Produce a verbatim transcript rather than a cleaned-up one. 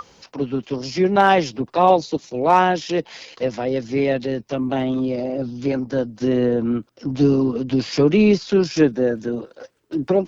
os produtos regionais, do calço, folagem, vai haver também a venda de, de, dos chouriços, de, de, pronto,